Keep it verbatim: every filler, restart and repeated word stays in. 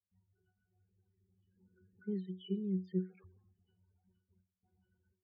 Изучение цифр.